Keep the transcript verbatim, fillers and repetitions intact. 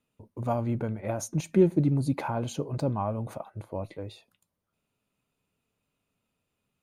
war wie beim ersten Spiel für die musikalische Untermalung verantwortlich.